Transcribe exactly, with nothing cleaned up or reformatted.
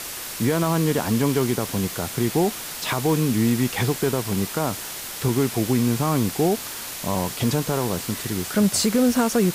위안화 환율이 안정적이다 보니까, 그리고 자본 유입이 계속되다 보니까 덕을 보고 있는 상황이고 어, 괜찮다라고 말씀드리고 있습니다. 그럼 지금 사서